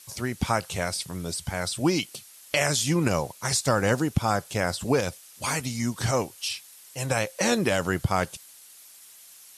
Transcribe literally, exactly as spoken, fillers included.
three podcasts from this past week. As you know, I start every podcast with, why do you coach? And I end every podcast